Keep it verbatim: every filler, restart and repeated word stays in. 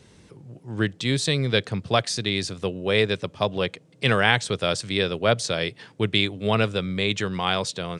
reducing the complexities of the way that the public interacts with us via the website would be one of the major milestones